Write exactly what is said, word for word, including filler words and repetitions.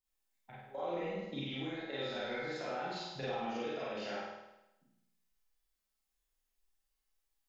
Actualment hi viuen els darrers restaurants de la Masó de Talaixà.